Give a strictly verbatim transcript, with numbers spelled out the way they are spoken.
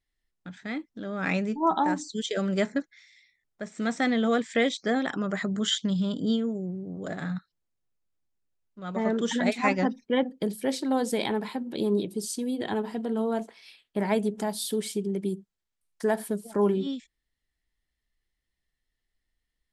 عارفاه اللي هو عادي اه بتاع اه. السوشي او متجفف. بس مثلا اللي هو الفريش ده لا، ما بحبوش نهائي وما أم، بحطوش في انا اي مش عارفه، حاجه. الفريد الفريش اللي هو زي انا بحب يعني في السيويد، انا بحب اللي هو العادي بتاع السوشي اللي بيتلف لا في رول. في